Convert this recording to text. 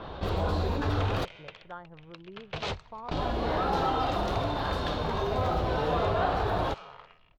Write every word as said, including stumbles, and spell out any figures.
Should I have relieved my father?